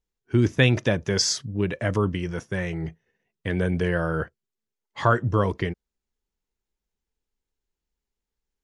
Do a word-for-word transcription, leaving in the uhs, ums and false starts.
who think that this would ever be the thing, and then they are heartbroken.